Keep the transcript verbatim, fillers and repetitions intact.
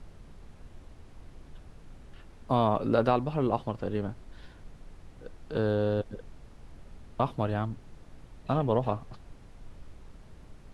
اه لا، ده على البحر الاحمر تقريبا. آه، احمر يا عم. انا بروحها.